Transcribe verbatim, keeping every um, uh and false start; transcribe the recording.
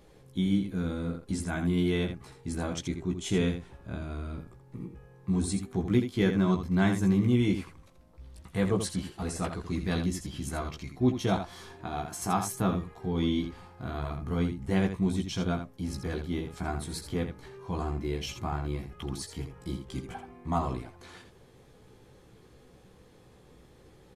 i e, izdanje je izdavačke kuće e, Muzik Publik, jedna od najzanimljivijih evropskih, ali svakako i belgijskih izdavačkih kuća, a, sastav koji a, broji devet muzičara iz Belgije, Francuske, Holandije, Španije, Turske i Kipra. Malo li ja?